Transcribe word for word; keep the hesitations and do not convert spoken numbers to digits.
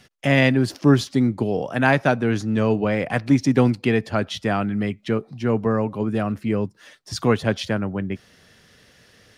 and it was first and goal. And I thought there was no way, at least they don't get a touchdown and make Joe, Joe Burrow go downfield to score a touchdown and win the game.